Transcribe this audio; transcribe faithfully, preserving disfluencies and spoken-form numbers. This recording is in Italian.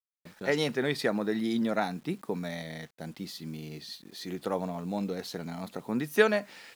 E niente, noi siamo degli ignoranti, come tantissimi si si ritrovano al mondo a essere nella nostra condizione.